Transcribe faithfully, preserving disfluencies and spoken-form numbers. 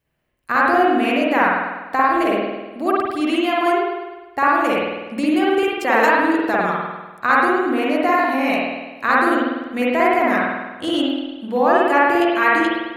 ᱟᱫᱚᱭ ᱢᱮᱱᱮᱫᱟ ᱛᱟᱦᱞᱮ ᱵᱩᱴ ᱠᱤᱨᱤᱧᱟᱢᱟᱹᱧ, ᱛᱟᱦᱞᱮ ᱫᱤᱱᱟᱹᱢ ᱫᱤᱱ ᱪᱟᱞᱟᱜ ᱦᱩᱭᱩᱜ ᱛᱟᱢᱟ᱾ ᱟᱫᱚᱧ ᱢᱮᱱᱮᱫᱟ ᱦᱮᱸ, ᱟᱫᱚᱧ ᱢᱮᱛᱟᱭ ᱠᱟᱱᱟ ᱤᱧ ᱵᱚᱞ ᱜᱟᱛᱮ ᱟᱹᱰᱤ